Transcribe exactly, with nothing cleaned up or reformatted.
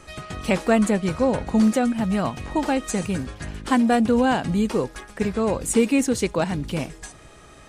객관적이고 공정하며 포괄적인 한반도와 미국 그리고 세계 소식과 함께